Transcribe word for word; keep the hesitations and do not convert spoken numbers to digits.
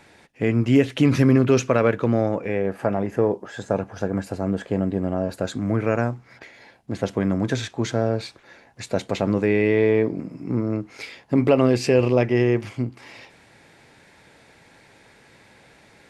en diez quince minutos para ver cómo eh, finalizo pues, esta respuesta que me estás dando. Es que no entiendo nada, estás muy rara, me estás poniendo muchas excusas, estás pasando de... mm, en plano de ser la que